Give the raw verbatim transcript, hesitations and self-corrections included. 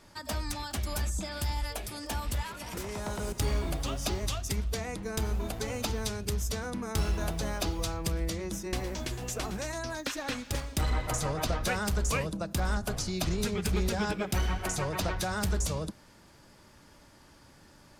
Da moto acelera, túnel bravo. Meia-noite eu e você se pegando, beijando, se amando até o amanhecer. Só relaxa e vem. Solta a carta, solta a carta, tigrinho filhada. Solta a carta, solta.